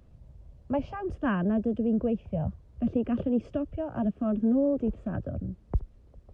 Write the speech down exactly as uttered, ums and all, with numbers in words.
Mae siawns dda nad ydw i'n gweithio, felly gallwn ni stopio ar y ffordd nôl dydd Sadwrn.